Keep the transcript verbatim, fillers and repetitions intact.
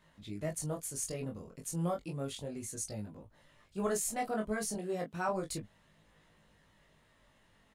That's not sustainable. It's not emotionally sustainable. You want to snack on a person who had power to